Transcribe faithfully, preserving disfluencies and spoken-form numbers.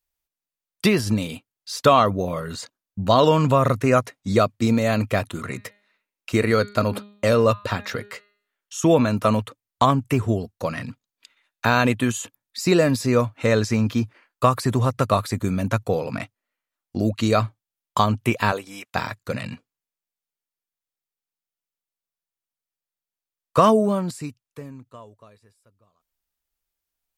Disney, Star Wars, Valonvartijat ja pimeän kätyrit. Kirjoittanut Ella Patrick. Suomentanut Antti Hulkkonen. Äänitys Silensio Helsinki kaksituhattakaksikymmentäkolme. Lukija Antti L J Pääkkönen. Kauan sitten kaukaisessa galaksissa.